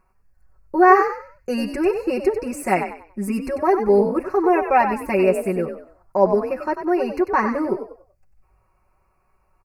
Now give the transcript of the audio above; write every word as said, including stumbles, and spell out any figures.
ৱাহ, এইটোৱেই সেইটো টি-চাৰ্ট যিটো মই বহুত সময়ৰ পৰা বিচাৰি আছিলোঁ। অৱশেষত মই এইটো পালোঁ।